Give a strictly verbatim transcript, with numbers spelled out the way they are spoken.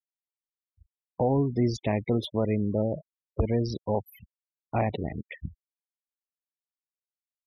All these titles were in the Peerage of Ireland.